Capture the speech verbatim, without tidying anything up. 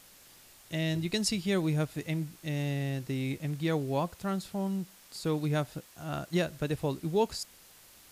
And you can see here we have M, uh, the M gear walk transform. So we have, uh, yeah, by default, it walks